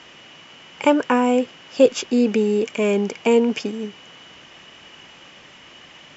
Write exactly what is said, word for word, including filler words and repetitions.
M I H E B and N P